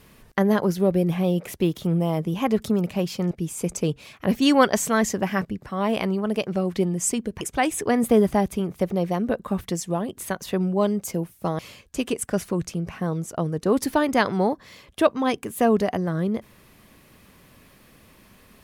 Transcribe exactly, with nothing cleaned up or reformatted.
And that was Robin Haig speaking there, the head of communication, Happy City. And if you want a slice of the happy pie and you want to get involved in the Super Takes place Wednesday the thirteenth of November at Crofters Rights. That's from one till five. Tickets cost fourteen pounds on the door. To find out more, drop Mike Zelda a line.